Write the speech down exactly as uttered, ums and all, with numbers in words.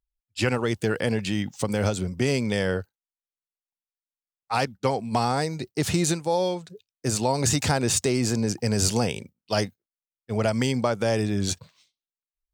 generate their energy from their husband being there, I don't mind if he's involved as long as he kind of stays in his in his lane. Like, and what I mean by that is